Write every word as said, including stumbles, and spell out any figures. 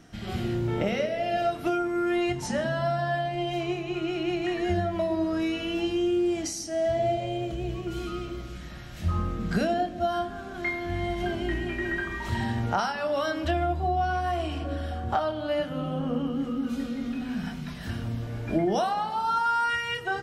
Every time we say goodbye, I wonder why a little. Why?